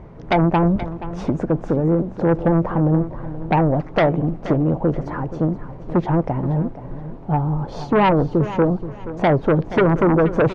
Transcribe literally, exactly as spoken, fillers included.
担当起这个责任。昨天他们帮我带领姐妹会的查经，非常感恩。呃，希望我就说，在做见证的这